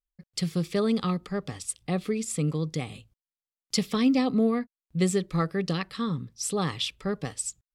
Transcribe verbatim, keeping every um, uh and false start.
to fulfilling our purpose every single day. To find out more, visit parker.com slash purpose.